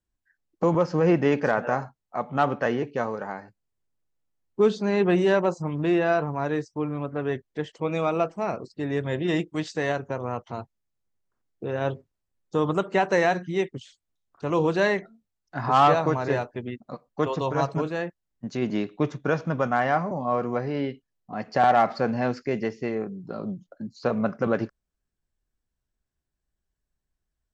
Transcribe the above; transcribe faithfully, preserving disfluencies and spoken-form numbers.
तो बस वही देख रहा था। अच्छा। अपना बताइए क्या हो रहा है। कुछ नहीं भैया, बस हम भी यार हमारे स्कूल में मतलब एक टेस्ट होने वाला था, उसके लिए मैं भी यही क्विज तैयार कर रहा था। तो यार, तो मतलब क्या तैयार किए कुछ? चलो हो जाए कुछ, हाँ क्या कुछ हमारे आपके बीच दो कुछ दो हाथ प्रश्न। हो जाए। जी जी, कुछ प्रश्न बनाया हूँ और वही अ, चार ऑप्शन है उसके जैसे अ, सब मतलब अधिक